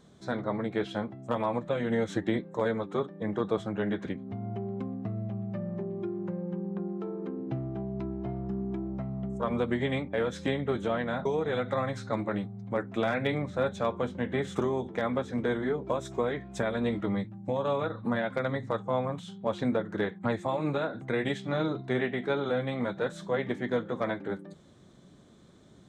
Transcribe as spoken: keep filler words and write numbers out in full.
and Communication from Amrita University, Coimbatore in two thousand twenty-three. From the beginning, I was keen to join a core electronics company, but landing such opportunities through campus interview was quite challenging to me. Moreover, my academic performance wasn't that great. I found the traditional theoretical learning methods quite difficult to connect with.